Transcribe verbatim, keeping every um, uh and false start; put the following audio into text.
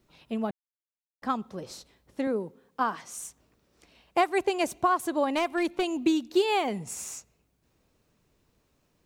in what He accomplished through us. Everything is possible and everything begins